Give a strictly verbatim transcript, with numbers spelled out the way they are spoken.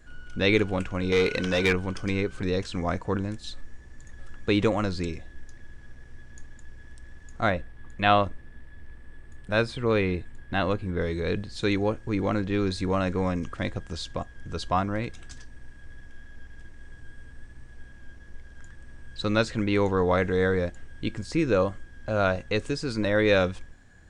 negative one twenty-eight and negative one twenty-eight for the x and y coordinates, but you don't want a z. Alright, now that's really not looking very good. So you what you want to do is you want to go and crank up the sp the spawn rate. So that's going to be over a wider area. You can see though, uh, if this is an area of